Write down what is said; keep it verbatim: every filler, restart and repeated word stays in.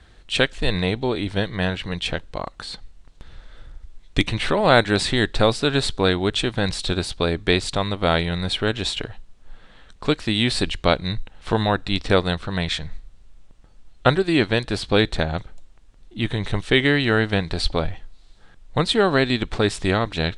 check the Enable Event Management checkbox. The control address here tells the display which events to display based on the value in this register. Click the Usage button for more detailed information. Under the Event Display tab, you can configure your event display. Once you are ready to place the object,